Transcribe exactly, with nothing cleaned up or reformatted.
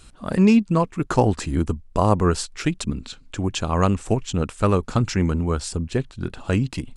I need not recall to you the barbarous treatment to which our unfortunate fellow countrymen were subjected at Haiti.